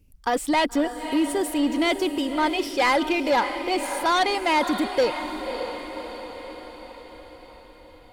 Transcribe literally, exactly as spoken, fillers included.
असलै च इस सीजनै च टीमा ने शैल खेढेआ ते सारे मैच जित्ते।